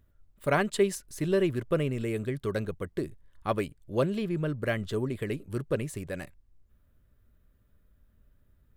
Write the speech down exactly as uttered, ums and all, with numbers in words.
Franchise சில்லறை விற்பனை நிலையங்கள் தொடங்கப்பட்டு, அவை ஒன்லி விமல் பிராண்ட் ஜவுளிகளை விற்பனை செய்தன.